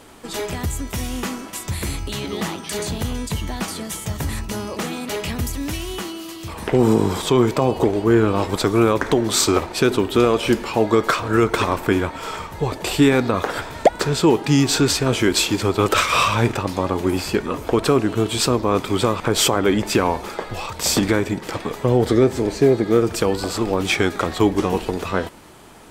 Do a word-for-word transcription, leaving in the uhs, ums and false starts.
You got some things you'd like to change about yourself, but when it comes to me. 哦，终于到狗位了啦！我整个人要冻死了。现在总之要去泡个卡热咖啡了。哇，天哪！ 这是我第一次下雪骑车，真的太他妈的危险了！我叫女朋友去上班的途上还摔了一跤，哇，膝盖挺疼的。然后我整个，我现在整个脚趾是完全感受不到的状态。